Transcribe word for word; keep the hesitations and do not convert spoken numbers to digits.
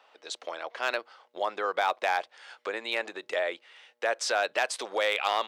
at this point. I kind of wonder about that, but in the end of the day, that's uh, that's the way I'm